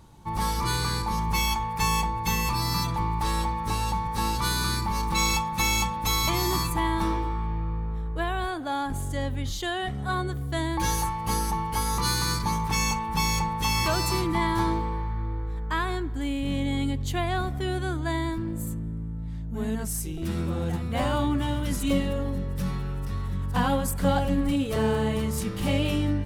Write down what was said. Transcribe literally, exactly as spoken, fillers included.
Every shirt on the fence. Go to now. I am bleeding a trail through the lens. When I see what I now know is you, I was caught in the eye as you came.